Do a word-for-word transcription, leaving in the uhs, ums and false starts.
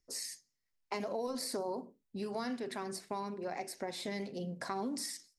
and also you want to transform your expression in counts